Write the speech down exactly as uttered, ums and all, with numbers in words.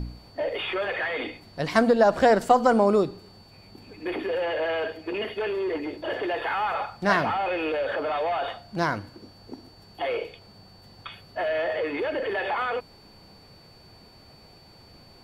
شلونك عيني؟ الحمد لله بخير، تفضل مولود. بس بالنسبه للاسعار، نعم، اسعار الخضروات، نعم، اي زياده الاسعار